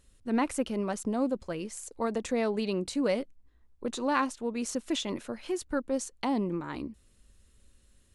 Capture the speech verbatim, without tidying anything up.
The Mexican must know the place, or the trail leading to it, which last will be sufficient for his purpose and mine.